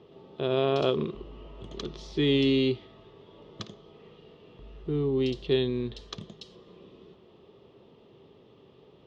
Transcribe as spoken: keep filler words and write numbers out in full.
Um, let's see who we can